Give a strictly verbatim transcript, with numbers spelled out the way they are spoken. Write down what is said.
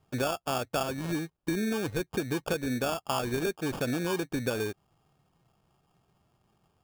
ಆ ತಾಯಿ ಇನ್ನೂ ಹೆಚ್ಚು ದುಃಖದಿಂದ ಆ ರಿಲೇಟಿವ್ಸ್ ಅನ್ನು ನೋಡುತ್ತಿದ್ದಳು.